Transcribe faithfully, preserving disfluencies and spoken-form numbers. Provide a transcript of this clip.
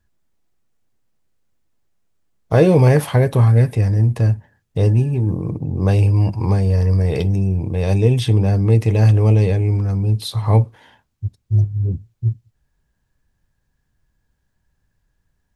ايوه، ما هي في حاجات وحاجات يعني انت، يعني ما يهم ما يعني ما يعني ما يقللش من أهمية الأهل ولا يقلل من أهمية الصحاب.